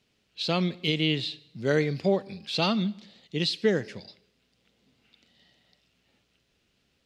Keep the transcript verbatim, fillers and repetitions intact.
Some it is very important. Some it is spiritual.